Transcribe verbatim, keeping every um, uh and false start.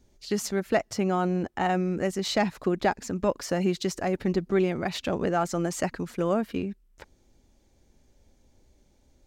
just reflecting on, um, there's a chef called Jackson Boxer who's just opened a brilliant restaurant with us on the second floor. If you